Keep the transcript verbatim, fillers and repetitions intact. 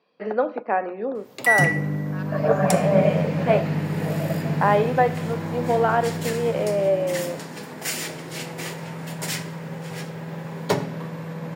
eles não ficarem juntos, sabe? É, tem. Aí vai desenrolar assim, é...